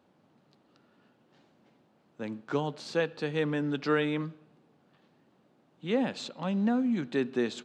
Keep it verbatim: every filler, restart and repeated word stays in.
Then God said to him in the dream, "Yes, I know you did this